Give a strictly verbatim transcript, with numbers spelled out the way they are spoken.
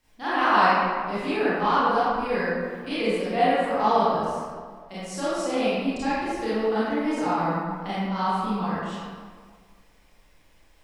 Not I. If you are bottled up here, it is the better for all of us." And so saying, he tucked his fiddle under his arm, and off he marched.